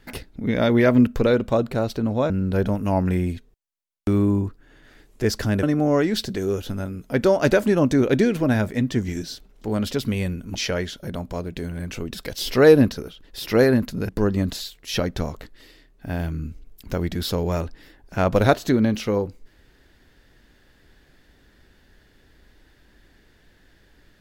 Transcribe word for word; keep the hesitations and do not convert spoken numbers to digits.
We uh, we haven't put out a podcast in a while, and I don't normally do this kind of anymore. I used to do it, and then I don't. I definitely don't do it. I do it when I have interviews, but when it's just me and shite, I don't bother doing an intro. We just get straight into it, straight into the brilliant shite talk um, that we do so well. Uh, but I had to do an intro.